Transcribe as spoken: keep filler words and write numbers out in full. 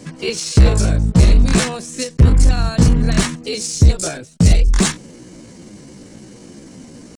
It's your birthday. We gon' sip Bacardi like it's your birthday.